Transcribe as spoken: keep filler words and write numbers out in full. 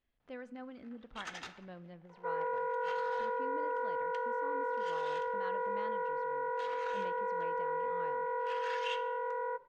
There was no one in the department at the moment of his arrival, but a few minutes later he saw Mister Waller come out of the manager's room and make his way down the aisle.